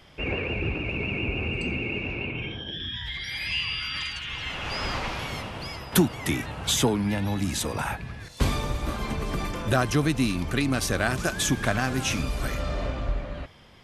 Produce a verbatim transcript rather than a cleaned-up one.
Tutti sognano l'isola. Da giovedì in prima serata su Canale cinque.